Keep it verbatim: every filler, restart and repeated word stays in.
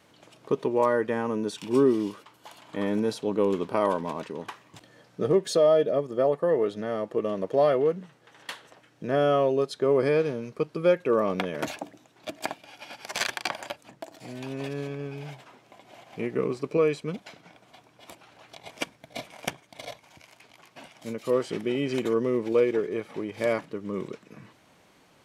put the wire down in this groove, and this will go to the power module. The hook side of the Velcro is now put on the plywood. Now let's go ahead and put the vector on there. And here goes the placement. And of course it'll be easy to remove later if we have to move it.